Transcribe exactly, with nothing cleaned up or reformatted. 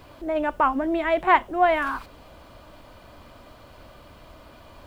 ในกระเป๋ามันมี ไอแพด ด้วยอ่ะ